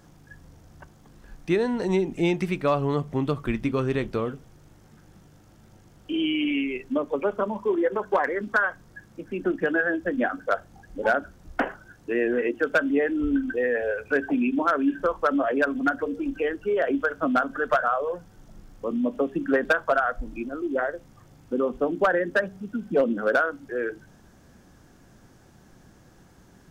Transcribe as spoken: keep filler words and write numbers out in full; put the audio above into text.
¿Tienen identificados algunos puntos críticos, director? Y nosotros estamos cubriendo cuarenta instituciones de enseñanza, ¿verdad? De, de hecho, también eh, recibimos avisos cuando hay alguna contingencia y hay personal preparado con motocicletas para acudir al lugar, pero son cuarenta instituciones, ¿verdad? Eh,